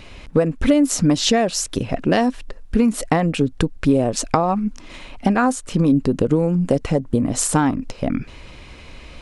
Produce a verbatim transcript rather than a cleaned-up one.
When Prince Meshchersky had left, Prince Andrew took Pierre's arm and asked him into the room that had been assigned him.